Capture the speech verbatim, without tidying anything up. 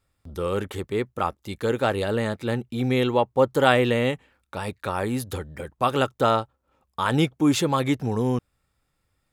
दर खेपे प्राप्तीकर कार्यालयांतल्यान ईमेल वा पत्र आयलें काय काळीज धडधडपाक लागता. आनीक पयशे मागीत म्हुणून.